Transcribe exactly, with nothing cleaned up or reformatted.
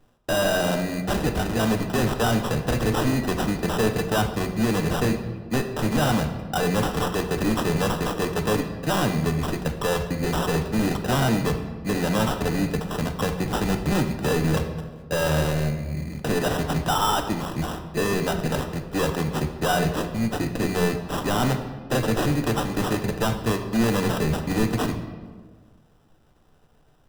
Um, anche parliamo di questa ansia tre cinque cinque sette quattro due nove sei, si chiama alle nostre spettatrici e nostri spettatori grande visitatori di essere qui grande nella nostra vita, che sono accetti che sono più quella eh, che la società, che il sistema, che la struttura penitenziaria ci dice che noi siamo. tre cinque cinque sette quattro due nove sei, scriveteci